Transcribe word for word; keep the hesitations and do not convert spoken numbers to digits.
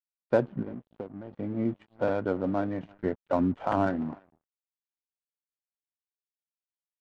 Steadily submitting each third of the manuscript on time.